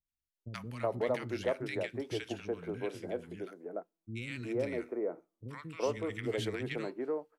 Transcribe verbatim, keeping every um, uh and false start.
Να μπορεί να μου πει κάποιος γιατί και πού ξέρει ποιος μπορεί να έρθει και ποιος να βγει. Η ένα ή τρία. Πρώτος για να κερδίσει ένα γύρο,